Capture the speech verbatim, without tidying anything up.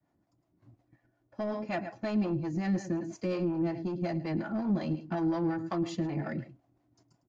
Paul kept claiming his innocence, stating that he had been only a lower functionary.